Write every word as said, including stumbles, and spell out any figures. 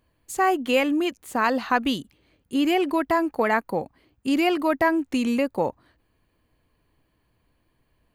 ᱥᱟᱭ ᱜᱮᱞ ᱢᱤᱛ ᱥᱟᱞ ᱦᱟᱹᱵᱤᱡ ᱤᱨᱟᱹᱞ ᱜᱚᱴᱟᱝ ᱠᱚᱲᱟ ᱠᱚ, ᱤᱨᱟᱹᱞ ᱜᱚᱴᱟᱝ ᱛᱤᱨᱞᱟᱹ ᱠᱚ